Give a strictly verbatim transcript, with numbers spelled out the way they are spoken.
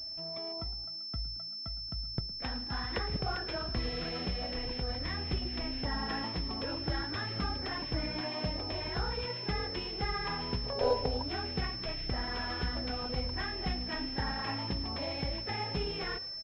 Campanas por doquier resuenan sin cesar, proclaman con placer que hoy es Navidad. Los niños ya que están no dejan de cantar este día.